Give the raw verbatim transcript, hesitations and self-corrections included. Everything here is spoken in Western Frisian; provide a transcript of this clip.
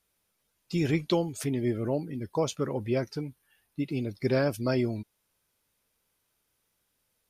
Dy rykdom fine wy werom yn de kostbere objekten dy't yn it grêf meijûn.